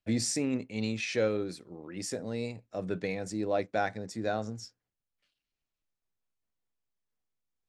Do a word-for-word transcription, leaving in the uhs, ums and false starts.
you seen any shows recently of the bands that you liked back in the two thousands?